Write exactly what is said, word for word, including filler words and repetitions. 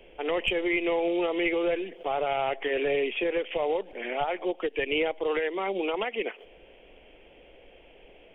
Anoche vino un amigo de él para que le hiciera el favor, eh, algo que tenía problemas en una máquina.